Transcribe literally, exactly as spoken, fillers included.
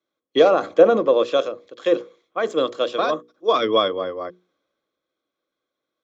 יאללה, תן לנו בראש, שחר, תתחיל. מה עצבן אותך השבוע? וואי, וואי, וואי, וואי.